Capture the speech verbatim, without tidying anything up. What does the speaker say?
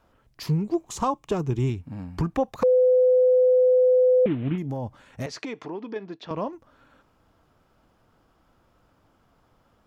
중국 사업자들이 음. 불법 우리 뭐 에스케이 브로드밴드처럼